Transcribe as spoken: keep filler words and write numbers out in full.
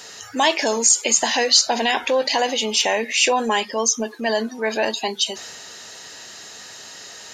Michaels is the host of an outdoor television show, Shawn Michaels' Macmillan River Adventures.